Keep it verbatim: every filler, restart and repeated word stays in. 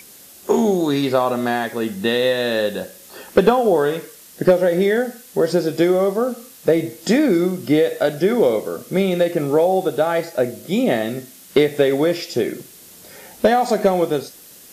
Ooh, he's automatically dead. But don't worry, because right here, where it says a do-over, they do get a do-over, meaning they can roll the dice again if they wish to. They also come with this